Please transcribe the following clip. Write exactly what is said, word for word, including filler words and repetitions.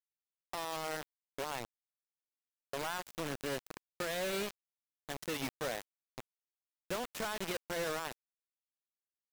our life. The last one is this: pray until you pray. Don't try to get prayer right.